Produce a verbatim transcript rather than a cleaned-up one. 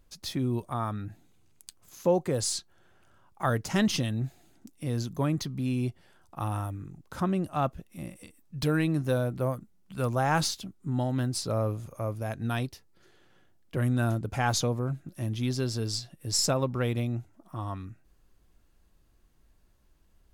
to um, focus our attention is going to be um, coming up during the, the the last moments of, of that night, during the, the Passover, and Jesus is is celebrating um,